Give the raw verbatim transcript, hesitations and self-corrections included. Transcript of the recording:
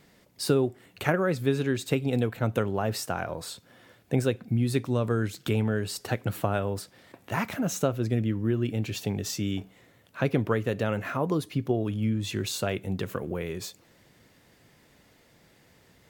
So categorize visitors taking into account their lifestyles. Things like music lovers, gamers, technophiles. That kind of stuff is going to be really interesting to see how you can break that down and how those people use your site in different ways.